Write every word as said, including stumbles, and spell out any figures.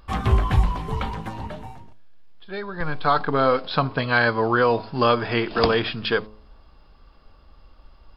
Today we're going to talk about something I have a real love-hate relationship